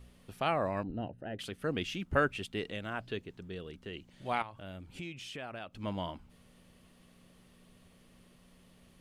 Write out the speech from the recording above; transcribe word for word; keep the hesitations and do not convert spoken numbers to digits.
the firearm, not actually from me. She purchased it, and I took it to Billy T. Wow. Um, huge shout out to my mom.